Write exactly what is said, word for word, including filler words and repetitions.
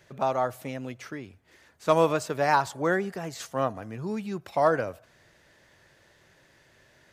about our family tree. Some of us have asked, where are you guys from? I mean, who are you part of?